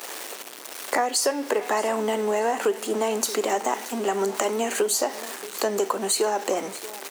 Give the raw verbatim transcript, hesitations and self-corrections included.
Carson prepara una nueva rutina inspirada en la montaña rusa donde conoció a Ben.